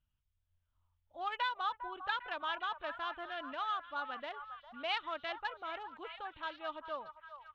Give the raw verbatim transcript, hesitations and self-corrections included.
ઓરડામાં પૂરતા પ્રમાણમાં પ્રસાધનો ન આપવા બદલ મેં હોટલ પર મારો ગુસ્સો ઠાલવ્યો હતો.